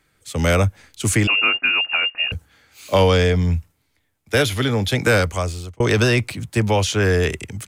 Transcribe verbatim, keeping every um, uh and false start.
som er der. Sofie. Og øhm, der er selvfølgelig nogle ting, der presser sig på. Jeg ved ikke, det er vores, øh,